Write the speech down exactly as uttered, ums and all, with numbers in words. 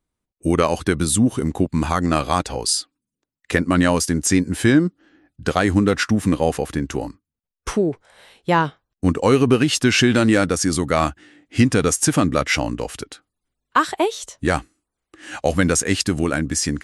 Oder auch der Besuch im Kopenhagener Rathaus. Kennt man ja aus dem zehnten Film, dreihundert Stufen rauf auf den Turm. Puh, ja. Und eure Berichte schildern ja, dass ihr sogar hinter das Ziffernblatt schauen durftet. Ach, echt? Ja. Auch wenn das Echte wohl ein bisschen